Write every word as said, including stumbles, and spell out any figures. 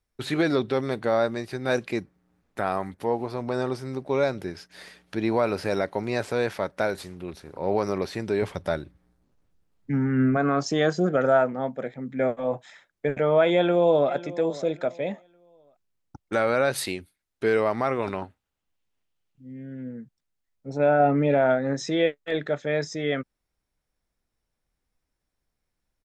Inclusive el doctor me acaba de mencionar que tampoco son buenos los edulcorantes, pero igual, o sea, la comida sabe fatal sin dulce, o bueno, lo siento yo fatal. Mm, bueno, sí, eso es verdad, ¿no? Por ejemplo, pero hay algo, ¿a ti te gusta el café? La verdad sí, pero amargo no. Mm, o sea, mira, en sí el café sí